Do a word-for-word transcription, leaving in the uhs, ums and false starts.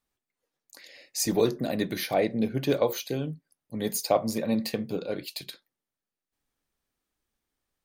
Sie wollten eine bescheidene Hütte aufstellen, und jetzt haben sie einen Tempel errichtet.